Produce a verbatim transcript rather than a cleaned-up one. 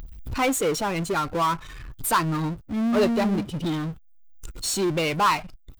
歹势少年这条歌赞哦，嗯、我就点入去听，是袂歹。